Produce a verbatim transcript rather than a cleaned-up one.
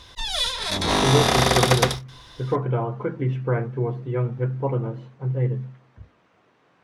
The movement permitted, the crocodile quickly sprang towards the young hippopotamus and ate it.